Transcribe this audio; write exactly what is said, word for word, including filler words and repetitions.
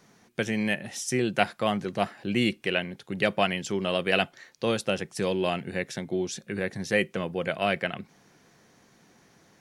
hyppäsin siltä kantilta liikkeelle nyt, kun Japanin suunnalla vielä toistaiseksi ollaan yhdeksänkymmentäkuusi yhdeksänkymmentäseitsemän vuoden aikana.